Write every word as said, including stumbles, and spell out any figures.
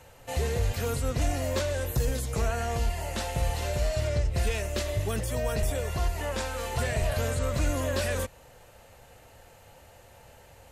Cause of who wears this crown. Yeah, one, two, one, two. Yeah, cause of who